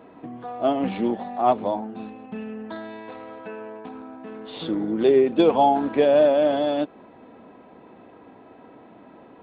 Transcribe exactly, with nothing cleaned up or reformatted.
un jour avant. Sous les deux ranguettes,